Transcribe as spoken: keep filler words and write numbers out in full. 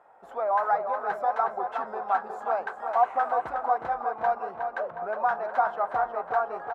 Swear, alright, give me some lamb with you, me, man, swear. I'll promise to call you me money. Me man, the cash, I'll find me done it.